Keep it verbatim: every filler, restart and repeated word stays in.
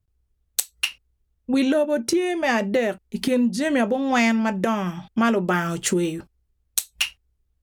Wi lobo tye me adek i kin jami abungwen madongo ma Lubanga ocweyo.